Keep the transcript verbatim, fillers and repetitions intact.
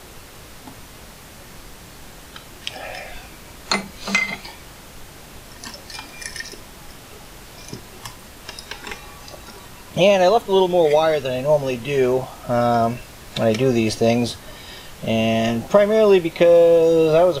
And I left a little more wire than I normally do um, when I do these things, and primarily because I was